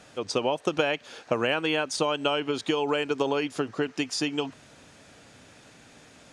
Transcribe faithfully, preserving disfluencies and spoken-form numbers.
So off the back, around the outside, Nova's Girl ran to the lead from Cryptic Signal.